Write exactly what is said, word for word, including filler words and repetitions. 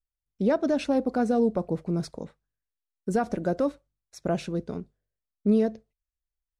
Я подошла и показала упаковку носков. «Завтрак готов?» – спрашивает он. «Нет».